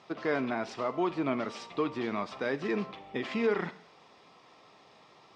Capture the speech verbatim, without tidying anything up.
На свободе номер сто девяносто один. Эфир